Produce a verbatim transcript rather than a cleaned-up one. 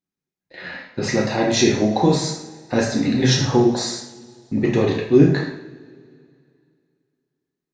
Das lateinische "hocus" heißt im Englischen "hoax" und bedeutet Ulk.